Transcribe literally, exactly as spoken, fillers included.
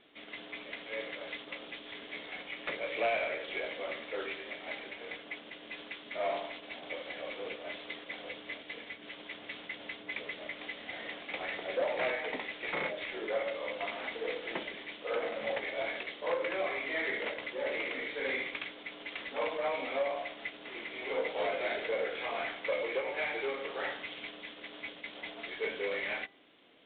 That's last I see that one thirty. I could do it. Oh, what the hell goes on? I don't like it getting that screwed up though. I'm not sure if it's early in the morning. Oh, no, he can't be back. Yeah, he, he said he, no problem at all. He, he will find that better time, but we don't have to do it for breakfast. He's been doing that.